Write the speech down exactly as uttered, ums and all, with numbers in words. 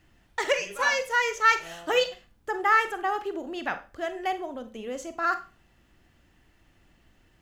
ใช่ใช่ใช่เฮ้ยจำได้จำได้ว่าพี่บุ๊กมีแบบเพื่อนเล่นวงดนตรีด้วยใช่ปะ